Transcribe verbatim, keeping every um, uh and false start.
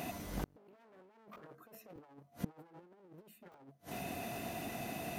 Rien n'a même que le précédent, dans un domaine différent.